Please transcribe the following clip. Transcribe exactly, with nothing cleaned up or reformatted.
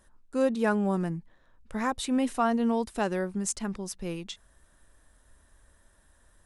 Good young woman, perhaps you may find an old feather of Miss Temple's page.